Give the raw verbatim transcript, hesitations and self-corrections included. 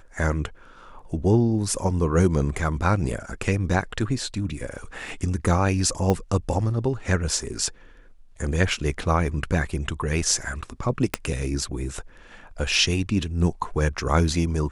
and Wolves on the Roman Campagna came back to his studio in the guise of abominable heresies, and Eshley climbed back into grace and the public gaze with A Shaded Nook Where Drowsy Milk